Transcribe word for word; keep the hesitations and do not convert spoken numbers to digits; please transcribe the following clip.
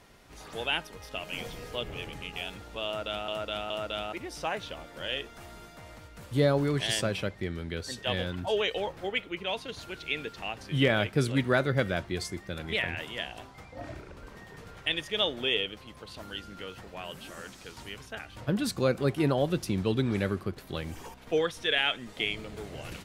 Well, that's what's stopping us from sludge waving again. But, uh, uh, uh we just side shock, right? Yeah, we always and, just side shock the Amoonguss. And, and oh wait, or or we we could also switch in the Tatsu. Yeah, because like, we'd rather have that be asleep than anything. Yeah, yeah. And it's gonna live if he for some reason goes for Wild Charge because we have a Sash. I'm just glad, like in all the team building, we never clicked Fling. Forced it out in game number one.